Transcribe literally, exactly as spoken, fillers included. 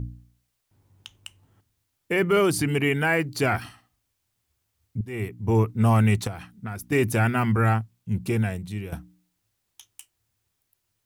Ebe osimiri Niger dị bụ n'Ọnịcha na steeti Anambra nke Nigeria.